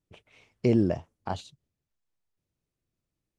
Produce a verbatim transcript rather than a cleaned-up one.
الا عشان